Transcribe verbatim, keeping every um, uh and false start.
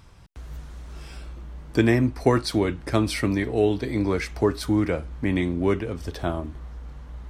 The name Portswood comes from the Old English "Portswuda", meaning "wood of the town".